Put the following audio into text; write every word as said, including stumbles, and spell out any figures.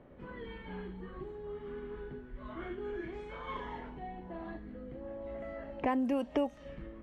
Kan duh tuk.